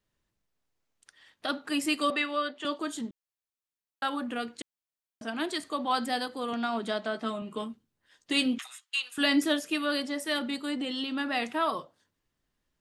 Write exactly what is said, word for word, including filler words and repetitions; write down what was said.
तब किसी को भी वो जो कुछ वो ड्रग था ना, जिसको बहुत ज्यादा कोरोना हो जाता था उनको, तो इन इन्फ्लुएंसर्स की वजह से अभी कोई दिल्ली में बैठा हो